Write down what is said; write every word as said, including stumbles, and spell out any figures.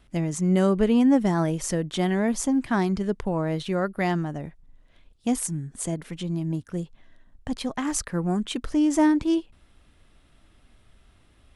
There is nobody in the valley so generous and kind to the poor as your grandmother." "Yes'm," said Virginia meekly. "But you'll ask her, won't you please, Auntie?"